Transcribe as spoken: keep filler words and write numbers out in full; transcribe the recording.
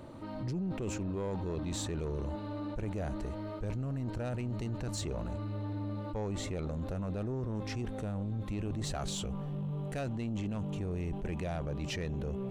Giunto sul luogo disse loro: pregate per non entrare in tentazione. Poi si allontanò da loro circa un tiro di sasso, cadde in ginocchio e pregava dicendo: